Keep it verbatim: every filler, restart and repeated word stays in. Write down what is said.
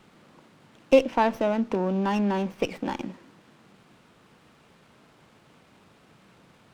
eight five seven two nine nine six nine.